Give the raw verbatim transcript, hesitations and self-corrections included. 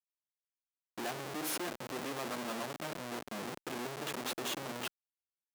La notizia deriva da una nota in un giornale presente sullo stesso manuscritto.